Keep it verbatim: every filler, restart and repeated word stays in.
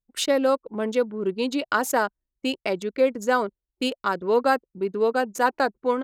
खुबशे लोक म्हणजे भुरगीं जीं आसा तीं एजुकेट जावन तीं आदवोगाद बिदवोगाद जातात पूण